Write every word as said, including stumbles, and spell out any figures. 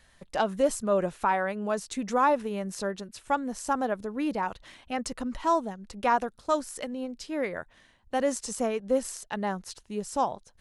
of this mode of firing was to drive the insurgents from the summit of the redoubt and to compel them to gather close in the interior. That is to say, this announced the assault.